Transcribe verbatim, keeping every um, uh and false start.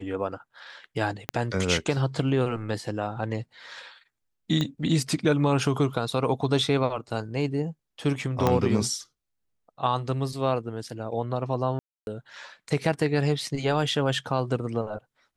geliyor bana. Yani ben küçükken Evet. hatırlıyorum mesela hani İ- bir İstiklal Marşı okurken sonra okulda şey vardı hani neydi? Türk'üm doğruyum. Andımız. Andımız vardı mesela onlar falan. Teker teker hepsini yavaş yavaş kaldırdılar.